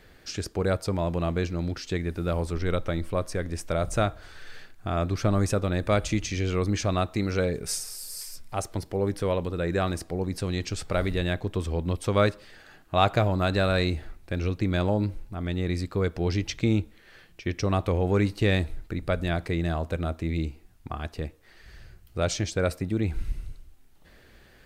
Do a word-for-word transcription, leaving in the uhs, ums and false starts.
účte sporiacom alebo na bežnom účte, kde teda ho zožiera tá inflácia, kde stráca. A Dušanovi sa to nepáči, čiže rozmýšľa nad tým, že aspoň s polovicou, alebo teda ideálne s polovicou niečo spraviť a nejako to zhodnocovať. Láka ho naďalej ten žltý melón na menej rizikové pôžičky. Čiže čo na to hovoríte, prípadne aké iné alternatívy máte. Začneš teraz ty, Ďuri?